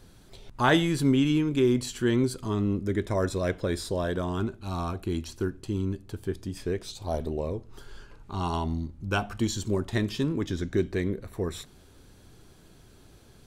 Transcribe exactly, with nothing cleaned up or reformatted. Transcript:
I use medium gauge strings on the guitars that I play slide on, uh, gauge thirteen to fifty-six, high to low. Um, that produces more tension, which is a good thing for